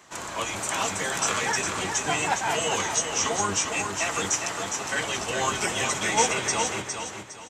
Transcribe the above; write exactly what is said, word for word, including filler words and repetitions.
Proud parents of identical twin boys, George and Everett, apparently born yesterday.